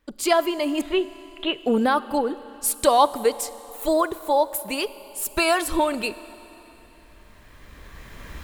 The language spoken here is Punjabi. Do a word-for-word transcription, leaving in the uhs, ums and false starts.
ਸੋਚਿਆ ਵੀ ਨਹੀਂ ਸੀ ਕਿ ਉਨ੍ਹਾਂ ਕੋਲ ਸਟਾਕ ਵਿੱਚ ਫੋਰਡ ਫੋਕਸ ਦੇ ਸਪੇਅਰਜ਼ ਹੋਣਗੇ।